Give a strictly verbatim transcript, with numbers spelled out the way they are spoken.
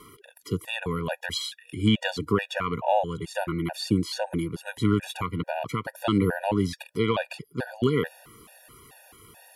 to Theodore, like, there's, he does a great job at all that he's done. I mean, I've seen so many of his movies. We were just talking about Tropic Thunder and all these, they're like, they're hilarious.